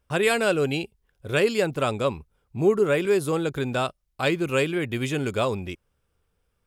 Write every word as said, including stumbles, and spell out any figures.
హర్యానాలోని రైల్ యంత్రాంగం మూడు రైల్వే జోన్ల క్రింద ఐదు రైల్వే డివిజన్లుగా ఉంది.